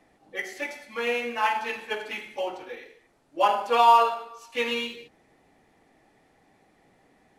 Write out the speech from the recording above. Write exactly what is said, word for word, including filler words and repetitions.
It's sixth of May nineteen fifty-four today. One tall, skinny,